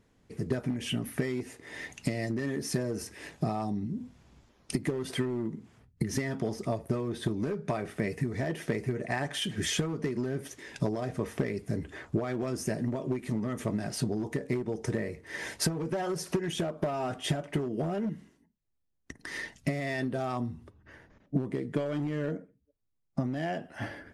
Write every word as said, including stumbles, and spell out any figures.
the definition of faith, and then it says, um, it goes through examples of those who lived by faith, who had faith, who had actually, who showed they lived a life of faith, and why was that, and what we can learn from that. So we'll look at Abel today. So with that, let's finish up uh, chapter one, and um, we'll get going here on that.